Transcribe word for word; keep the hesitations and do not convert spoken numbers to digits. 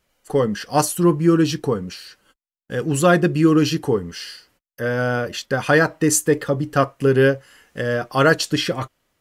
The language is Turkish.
koymuş. Astrobiyoloji koymuş. E, uzayda biyoloji koymuş. E, işte hayat destek habitatları, e, araç dışı